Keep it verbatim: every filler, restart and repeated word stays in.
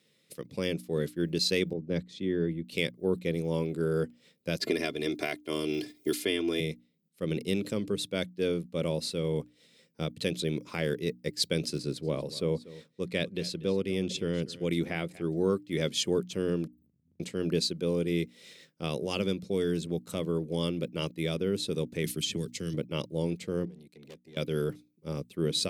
different plan for. If you're disabled next year, you can't work any longer, that's going to have an impact on your family from an income perspective, but also uh, potentially higher I- expenses as well. So look at disability insurance. What do you have through work? Do you have short-term, long-term disability? Uh, a lot of employers will cover one but not the other, so they'll pay for short-term but not long-term, and you can get the other uh, through a